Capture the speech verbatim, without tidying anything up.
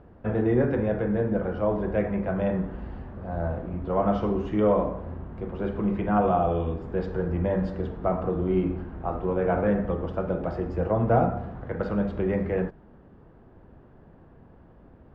De Lleida tenia pendent de resoldre tècnicament eh, i trobar una solució que posés punt i final als desprendiments que es van produir al turó de Gardeny pel costat del passeig de Ronda. Aquest va ser un expedient que